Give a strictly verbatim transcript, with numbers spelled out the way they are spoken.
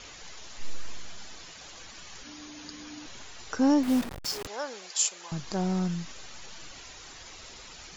Кавер «Зеленый чемодан».